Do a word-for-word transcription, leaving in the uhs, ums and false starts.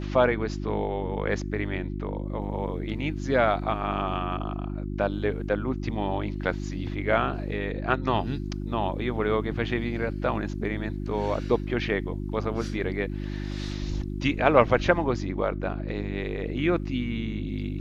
fare questo esperimento. Inizia a, dalle, dall'ultimo in classifica e, ah no, mm-hmm. no, io volevo che facevi in realtà un esperimento a doppio cieco. Cosa vuol dire? Che ti, allora facciamo così, guarda, eh, io ti